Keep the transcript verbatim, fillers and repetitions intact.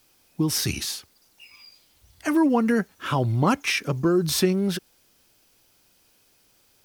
will cease. Ever wonder how much a bird sings